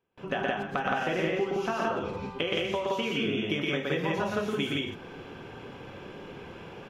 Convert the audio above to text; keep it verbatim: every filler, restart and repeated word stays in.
Para ser expulsados, es posible que empecemos a sufrir.